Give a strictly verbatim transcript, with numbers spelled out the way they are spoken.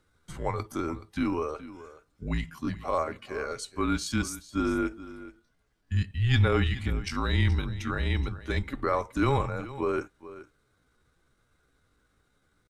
just wanted to do a weekly podcast, but it's just the, you, you know, you can dream and dream and think about doing it, but